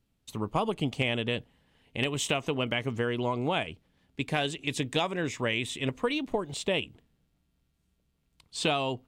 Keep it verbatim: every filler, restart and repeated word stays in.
the Republican candidate, and it was stuff that went back a very long way because it's a governor's race in a pretty important state. So